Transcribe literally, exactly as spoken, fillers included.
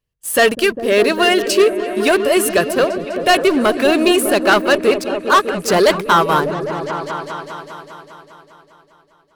سڑکہ پھیرِ وٲلۍ چھ یوٚت أسۍ گژھو تتہِ مقٲمی ثقافتٕچ اکھ جھلک ہاوان۔